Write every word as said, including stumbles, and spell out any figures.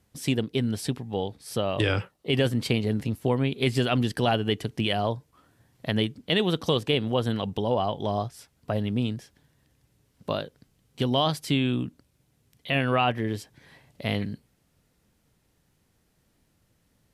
see them in the Super Bowl, so yeah. it doesn't change anything for me. It's just I'm just glad that they took the L, and they and it was a close game. It wasn't a blowout loss by any means, but you lost to Aaron Rodgers, and